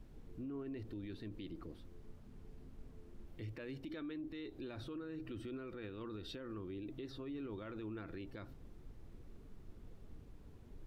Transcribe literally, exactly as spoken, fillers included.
no en estudios empíricos. Estadísticamente, la zona de exclusión alrededor de Chernobyl es hoy el hogar de una rica